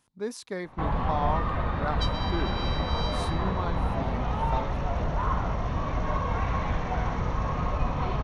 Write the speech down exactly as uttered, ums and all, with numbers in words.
This gave me hard, rough food. Soon my feet felt